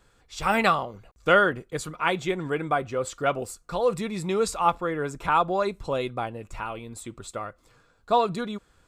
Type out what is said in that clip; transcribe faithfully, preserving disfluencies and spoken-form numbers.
Shine on. Third is from I G N and written by Joe Skrebels. Call of Duty's newest operator is a cowboy played by an Italian superstar. Call of Duty